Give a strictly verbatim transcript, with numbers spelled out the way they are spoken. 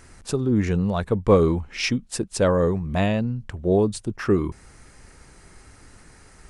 Its illusion, like a bow, shoots its arrow, man, towards the true.